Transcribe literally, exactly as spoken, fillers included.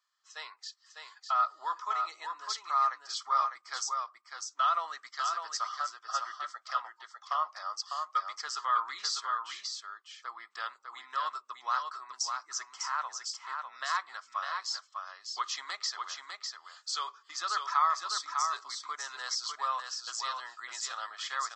things. Things. Uh, we're putting uh, it in this product in this as well because, well because not only because not of its one hundred different chemical different compounds, compounds, but because of our research, of our research that we've done, that we know that the black cumin seed is a catalyst. It magnifies, magnifies what you mix it what with. you mix it with. So these other so powerful these other seeds powerful that we put in this as well as the other ingredients that I'm going to share with